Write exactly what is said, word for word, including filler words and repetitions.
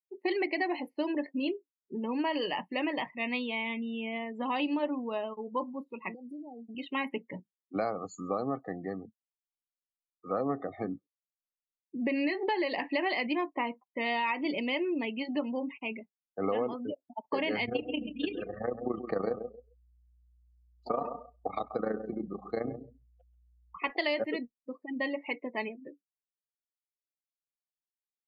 فيلم كده بحسهم رخمين، اللي هما الافلام الاخرانيه يعني زهايمر وبوبوس والحاجات دي ما بتجيش معايا سكه. لا بس زهايمر كان جامد، زهايمر كان حلو. بالنسبه للافلام القديمه بتاعت عادل امام ما يجيش جنبهم حاجه، اللي هو قارن قديم بجديد. الارهاب والكباب صح، وحتى لا يطير الدخان. حتى لا يطير الدخان ده اللي في حته تانية بجد.